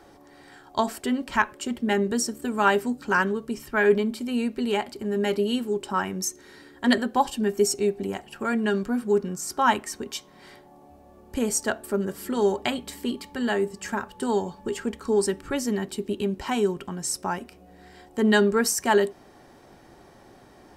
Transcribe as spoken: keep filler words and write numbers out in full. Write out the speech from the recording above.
Often captured members of the rival clan would be thrown into the oubliette in the medieval times, and at the bottom of this oubliette were a number of wooden spikes which pierced up from the floor eight feet below the trapdoor, which would cause a prisoner to be impaled on a spike. The number of skeletons